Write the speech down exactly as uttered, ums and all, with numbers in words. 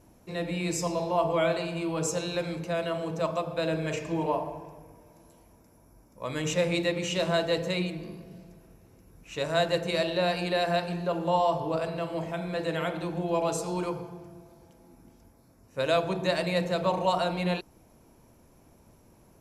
النبي صلى الله عليه وسلم كان متقبلا مشكورا، ومن شهد بالشهادتين شهادة أن لا إله إلا الله وأن محمدًا عبده ورسوله فلا بد أن يتبرأ من